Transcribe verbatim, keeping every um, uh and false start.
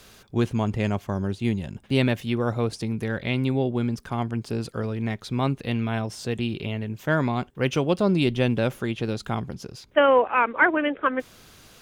with Montana Farmers Union. The M F U are hosting their annual women's conferences early next month in Miles City and in Fairmont. Rachel, what's on the agenda for each of those conferences? So um, our women's conference